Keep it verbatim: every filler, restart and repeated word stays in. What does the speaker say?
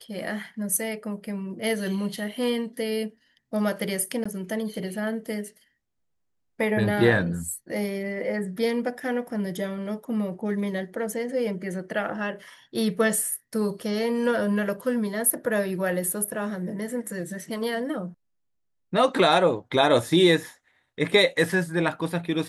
que, ah, no sé, como que mm, eso, hay mucha gente o materias que no son tan interesantes, pero Te nada, entiendo. es, eh, es bien bacano cuando ya uno como culmina el proceso y empieza a trabajar. Y pues tú que no, no lo culminaste, pero igual estás trabajando en eso, entonces es genial, ¿no? No, claro, claro, sí, es, es que esa es de las cosas que uno